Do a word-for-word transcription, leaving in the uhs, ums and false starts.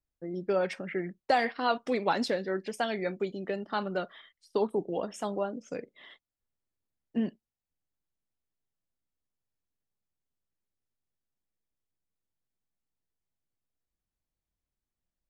一个城市，但是它不完全就是这三个语言不一定跟他们的所属国相关，所以嗯